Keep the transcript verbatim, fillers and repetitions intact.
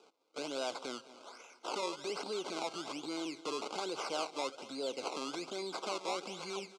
Interesting. So basically it's an R P G game, but it's kind of set like to be like a Stranger Things type R P G.